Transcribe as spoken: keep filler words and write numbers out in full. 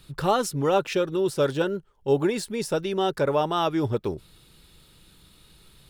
ખાસ મૂળાક્ષરનું સર્જન ઓગણીસમી સદીમાં કરવામાં આવ્યું હતું.